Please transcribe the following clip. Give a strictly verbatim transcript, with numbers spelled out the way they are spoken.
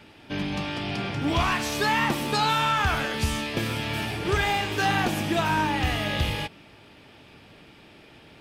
Watch the stars in the sky.